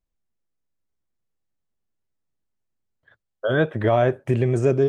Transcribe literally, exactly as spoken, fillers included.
Evet, gayet dilimize de